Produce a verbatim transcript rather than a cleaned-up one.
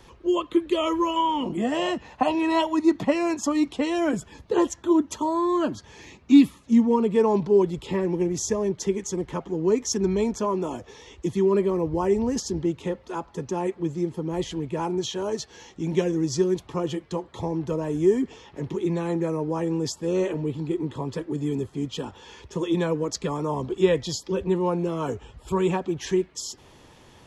What could go wrong, yeah? Hanging out with your parents or your carers. That's good times. If you want to get on board, you can. We're going to be selling tickets in a couple of weeks. In the meantime, though, if you want to go on a waiting list and be kept up to date with the information regarding the shows, you can go to the resilience project dot com dot a u and put your name down on a waiting list there, and we can get in contact with you in the future to let you know what's going on. But yeah, just letting everyone know, three happy tricks.